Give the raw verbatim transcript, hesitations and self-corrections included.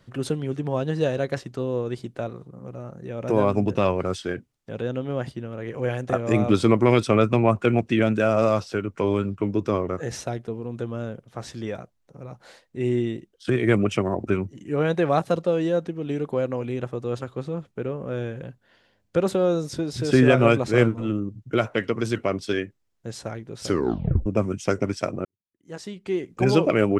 Incluso en mis últimos años ya era casi todo digital, ¿verdad? Y ahora ya, Toda ya- computadora, sí. y ahora ya no me imagino, ¿verdad? Que obviamente Ah, va. incluso los profesores nomás te motivan ya a hacer todo en computadora. Exacto, por un tema de facilidad, ¿verdad? Y, Sí, que es mucho más óptimo. y obviamente va a estar todavía tipo libro, cuaderno, bolígrafo, todas esas cosas, pero, eh, pero se, se, se, se Sí, va ya no es reemplazando. el, el aspecto principal, sí. Exacto, Sí, exacto. totalmente sacralizando. Y así que, Eso ¿cómo? también es